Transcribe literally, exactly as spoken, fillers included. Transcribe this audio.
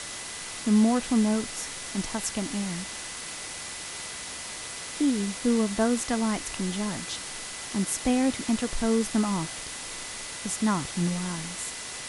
immortal notes and Tuscan air. He who of those delights can judge, and spare to interpose them oft, is not unwise.